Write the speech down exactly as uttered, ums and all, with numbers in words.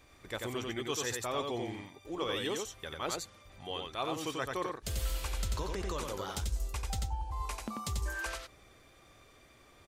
que hace unos minutos he estado con uno de ellos y además montado en su tractor. COPE Córdoba.